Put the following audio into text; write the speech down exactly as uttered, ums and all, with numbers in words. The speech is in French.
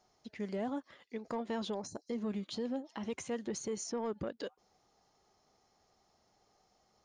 particulière une convergence évolutive avec celle de ces sauropodes.